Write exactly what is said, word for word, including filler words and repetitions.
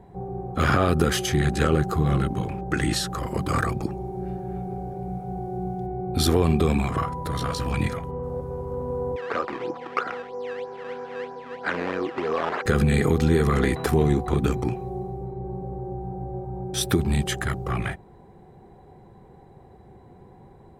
A hádaš, či je ďaleko alebo blízko od hrobu. Zvon domova to zazvonil. Ka v nej odlievali tvoju podobu. Studnička pamäť.